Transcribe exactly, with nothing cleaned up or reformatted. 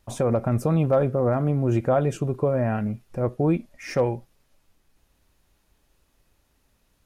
Passero da canzoni in vari programmi musicali sudcoreani, tra cui "Show!